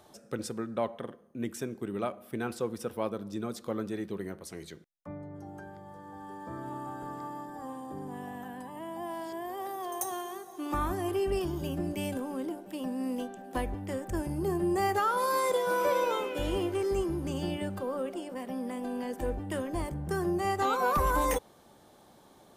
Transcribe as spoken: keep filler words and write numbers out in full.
Principal doctor Nixon Kuruvila, finance officer father Jinoj Kollanchery തുടങ്ങിയവർ പ്രസംഗിച്ചു.